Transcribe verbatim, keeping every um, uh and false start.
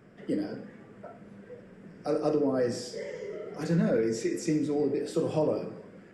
You know, otherwise, I don't know, it's, it seems all a bit sort of hollow.